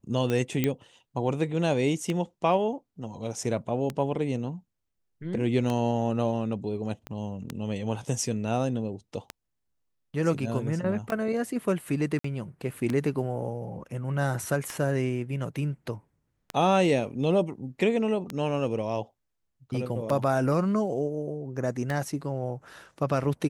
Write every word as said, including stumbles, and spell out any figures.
No, de hecho yo me acuerdo que una vez hicimos pavo, no me acuerdo si era pavo o pavo relleno, pero ¿Mm? yo no, no, no pude comer, no, no me llamó la atención nada y no me gustó. Yo lo Así que nada, comí casi una vez nada. para Navidad sí fue el filete piñón, que es filete como en una salsa de vino tinto Ah, ya, no lo, creo que no lo, no, no lo he probado. Nunca y lo he con probado. papa al horno o gratinada así como papa rústica